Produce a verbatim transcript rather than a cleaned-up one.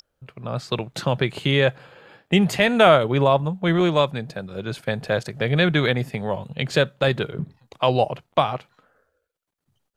A nice little topic here. Nintendo, we love them. We really love Nintendo. They're just fantastic. They can never do anything wrong, except they do a lot. But